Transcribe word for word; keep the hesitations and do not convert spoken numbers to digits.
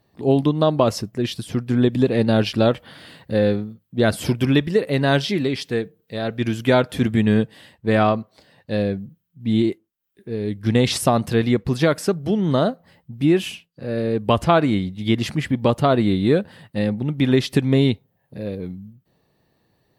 olduğundan bahsettiler. İşte sürdürülebilir enerjiler, e, yani sürdürülebilir enerjiyle işte eğer bir rüzgar türbünü veya e, bir e, güneş santrali yapılacaksa bununla bir e, bataryayı, gelişmiş bir bataryayı e, bunu birleştirmeyi e,